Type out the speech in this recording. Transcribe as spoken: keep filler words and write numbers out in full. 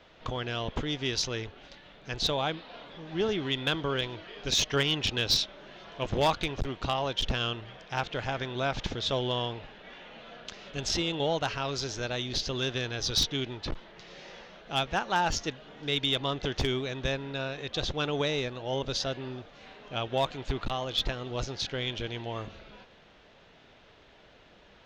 Cornell previously, and so I'm really remembering the strangeness of walking through College Town after having left for so long and seeing all the houses that I used to live in as a student. Uh, that lasted maybe a month or two, and then uh, it just went away, and all of a sudden uh, walking through College Town wasn't strange anymore.